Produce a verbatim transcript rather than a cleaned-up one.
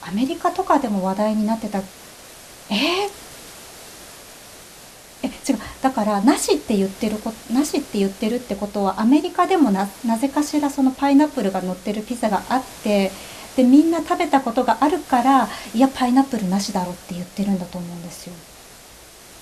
アメリカとかでも話題になってた。えー、え違うだからなしって言ってるこなしって言ってるってことはアメリカでも な, なぜかしらそのパイナップルが乗ってるピザがあって、でみんな食べたことがあるから、いやパイナップルなしだろって言ってるんだと思うんですよ。